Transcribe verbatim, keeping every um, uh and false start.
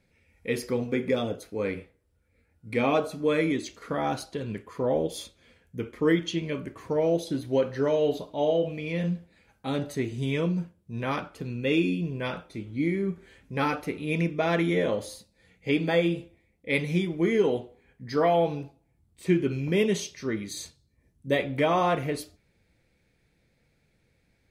It's going to be God's way. God's way is Christ and the cross. The preaching of the cross is what draws all men unto Him, not to me, not to you, not to anybody else. He may and He will draw them to the ministries that God has